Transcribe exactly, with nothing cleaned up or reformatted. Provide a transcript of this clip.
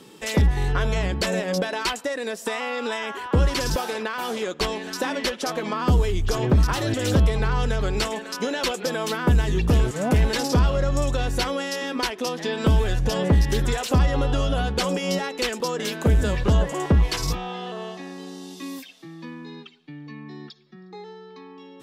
I'm getting better and better, I stayed in the same lane. Booty been fucking, now here go. Savage been trucking my way he go. I just been looking, I'll never know. You never been around, now you close. Came in the spot with a Ruger, somewhere in my clothes, just know it's close. fifty up high, your medulla, don't be acting booty, quick to blow.